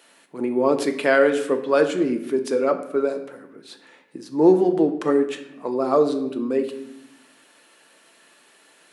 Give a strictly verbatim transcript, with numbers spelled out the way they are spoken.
When he wants a carriage for pleasure, he fits it up for that purpose. His movable perch allows him to make